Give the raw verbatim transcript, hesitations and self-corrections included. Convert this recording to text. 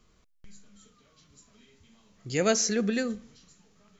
я вас люблю